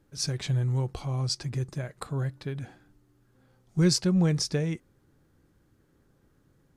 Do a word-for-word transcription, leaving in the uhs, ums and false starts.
section, and we'll pause to get that corrected. Wisdom Wednesday